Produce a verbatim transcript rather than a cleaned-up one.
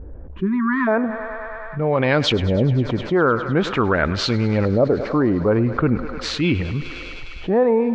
Jenny Wren! No one answered him. He could hear Mister Wren singing in another tree, but he couldn't see him. Jenny!